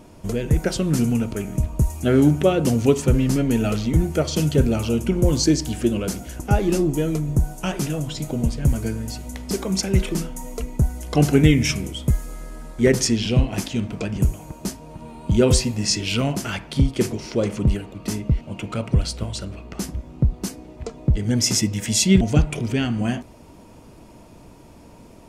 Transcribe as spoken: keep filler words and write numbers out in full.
Et personne ne demande après lui. N'avez-vous pas dans votre famille même élargie une personne qui a de l'argent et tout le monde sait ce qu'il fait dans la vie? Ah, il a ouvert une... Ah, il a aussi commencé un magasin ici. C'est comme ça l'être humain. Comprenez une chose. Il y a de ces gens à qui on ne peut pas dire non. Il y a aussi de ces gens à qui, quelquefois, il faut dire, écoutez, en tout cas, pour l'instant, ça ne va pas. Et même si c'est difficile, on va trouver un moyen.